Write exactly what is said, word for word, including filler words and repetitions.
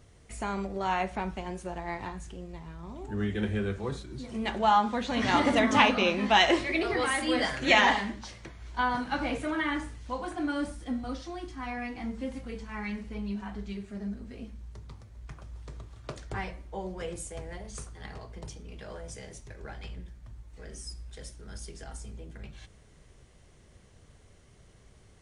Some live from fans that are asking now. Are we going to hear their voices? No, well, unfortunately no, because they're typing, but... You're going to hear we'll my voice. Them. Yeah. Um, okay, someone asked, what was the most emotionally tiring and physically tiring thing you had to do for the movie? I always say this, and I will continue to always say this, but running was just the most exhausting thing for me.